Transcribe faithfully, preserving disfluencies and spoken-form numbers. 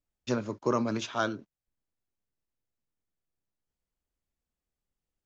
أنا في الكورة ما ليش حل.